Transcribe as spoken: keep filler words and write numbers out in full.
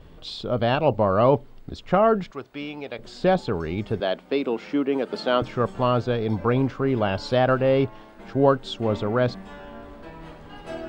of Attleboro is charged with being an accessory to that fatal shooting at the South Shore Plaza in Braintree last Saturday. Schwartz was arrested.